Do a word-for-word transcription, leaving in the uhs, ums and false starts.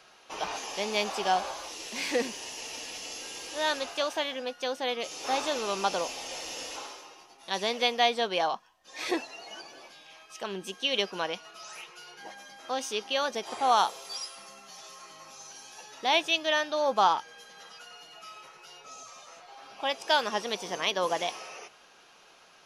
全然違う。うわ、めっちゃ押される、めっちゃ押される。大丈夫、マドロ。あ、全然大丈夫やわ。しかも持久力まで。よし、行くよ、ジェットパワー。ライジングランドオーバー。これ使うの初めてじゃない？動画で。